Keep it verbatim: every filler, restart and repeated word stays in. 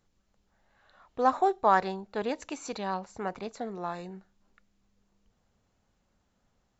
плохой парень турецкий сериал смотреть онлайн